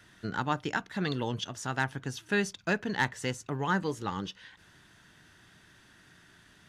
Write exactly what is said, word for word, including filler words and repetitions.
about the upcoming launch of South Africa's first open access arrivals lounge